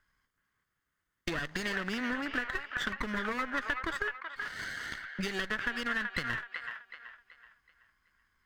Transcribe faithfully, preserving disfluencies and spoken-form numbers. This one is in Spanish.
Ya, viene lo mismo mi placa, son como dos de esas cosas, y en la caja viene una antena.